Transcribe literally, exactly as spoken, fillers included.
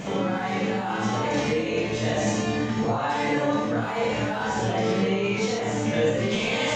Right across the beaches. Why don't right across the beaches?